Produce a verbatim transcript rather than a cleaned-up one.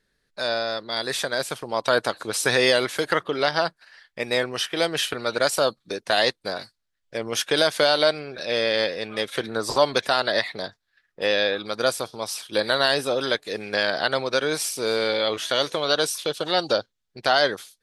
آه معلش انا اسف لمقاطعتك، بس هي الفكرة كلها ان المشكلة مش في المدرسة بتاعتنا. المشكلة فعلا آه ان في النظام بتاعنا احنا، آه المدرسة في مصر. لان انا عايز اقول لك ان انا مدرس، آه او اشتغلت مدرس في فنلندا، انت عارف.